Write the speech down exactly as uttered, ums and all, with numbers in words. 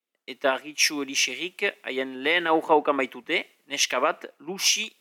eta ritsu elixerik, haien lehen aurra okan baitute, neska bat, Lucy